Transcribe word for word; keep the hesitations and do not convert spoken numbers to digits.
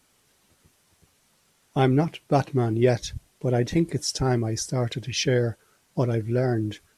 I'm not Batman yet, but I think it's time I started to share what I've learned